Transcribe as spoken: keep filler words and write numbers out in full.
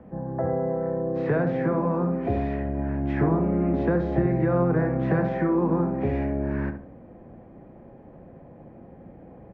چشوش چون چش یارن چشوش